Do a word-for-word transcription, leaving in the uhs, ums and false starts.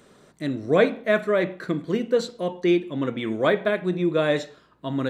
And right after I complete this update, I'm going to be right back with you guys. I'm going